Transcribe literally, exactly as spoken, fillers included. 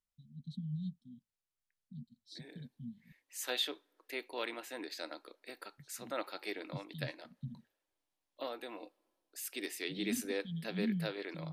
私もマイクなんかしっくりこない、えー、最初抵抗ありませんでした？なんかえかそんなのかけるのみたいな。あでも好きですよ、イギリスで食べる食べるのは。